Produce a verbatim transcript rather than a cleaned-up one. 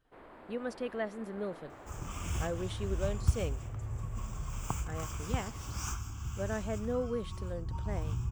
You must take lessons in Milford. I wish you would learn to sing. I acquiesced, but I had no wish to learn to play.